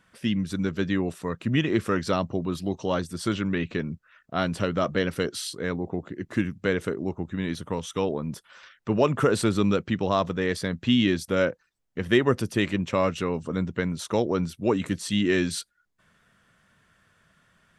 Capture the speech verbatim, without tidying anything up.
themes in the video for community, for example, was localized decision making and how that benefits uh, local could benefit local communities across Scotland. But one criticism that people have of the S N P is that if they were to take in charge of an independent Scotland, what you could see is